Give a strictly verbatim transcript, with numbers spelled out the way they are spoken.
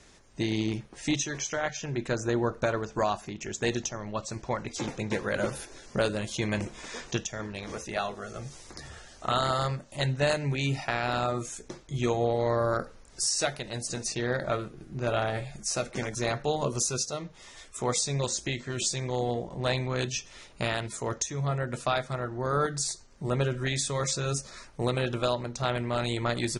the feature extraction because they work better with raw features. They determine what's important to keep and get rid of rather than a human determining it with the algorithm. Um, and then we have your second instance here of that I second example of a system for single speaker, single language, and for two hundred to five hundred words, limited resources, limited development time and money. You might use a